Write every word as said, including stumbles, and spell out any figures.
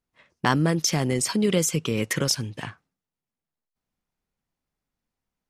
만만치 않은 선율의 세계에 들어선다.